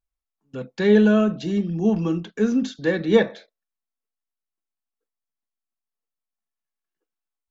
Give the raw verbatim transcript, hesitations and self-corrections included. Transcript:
The Taylor Jean movement isn't dead yet.